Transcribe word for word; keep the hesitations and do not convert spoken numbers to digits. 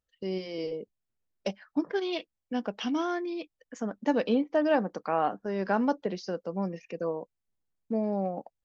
し、え、本当になんかたまに、その、多分インスタグラムとか、そういう頑張ってる人だと思うんですけど、もう、